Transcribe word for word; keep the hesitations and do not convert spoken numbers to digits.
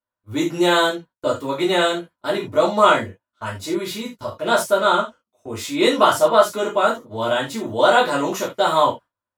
विज्ञान, तत्वगिन्यान आनी ब्रह्मांड हांचेविशीं थकनासतना खोशयेन भासाभास करपांत वरांचीं वरां घालोवंक शकतां हांव.